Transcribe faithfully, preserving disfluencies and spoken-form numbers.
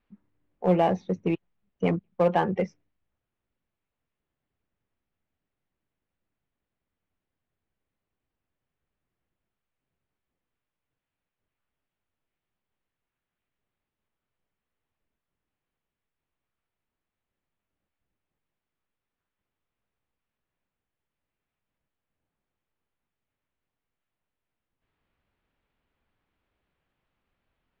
o las festividades siempre importantes.